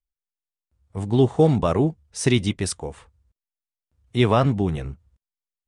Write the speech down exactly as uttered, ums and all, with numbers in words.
В глухом бару, среди песков. Иван Бунин.